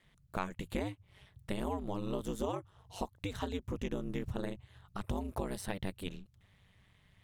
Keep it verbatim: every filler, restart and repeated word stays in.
কাৰ্তিকে তেওঁৰ মল্লযুঁজৰ শক্তিশালী প্ৰতিদ্বন্দ্বীৰ ফালে আতংকৰে চাই থাকিল।